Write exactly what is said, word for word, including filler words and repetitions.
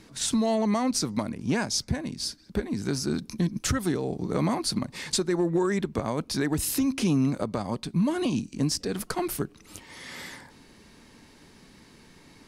Small amounts of money, yes, pennies, pennies. There's a, a trivial amounts of money. So they were worried about, they were thinking about money instead of comfort.